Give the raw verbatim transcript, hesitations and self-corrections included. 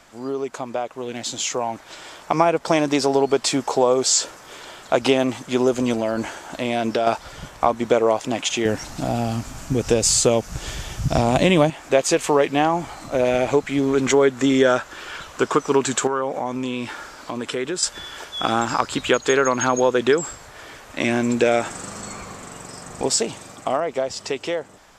really come back really nice and strong. I might have planted these a little bit too close. Again, you live and you learn, and uh, I'll be better off next year uh, with this. So uh, anyway, that's it for right now. I uh, hope you enjoyed the uh, the quick little tutorial on the on the cages. Uh, I'll keep you updated on how well they do, and uh, we'll see. All right, guys, take care.